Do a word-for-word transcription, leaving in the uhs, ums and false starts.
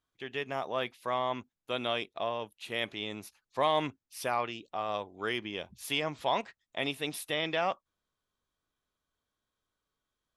did not like from the Night of Champions from Saudi Arabia? C M Funk, anything stand out?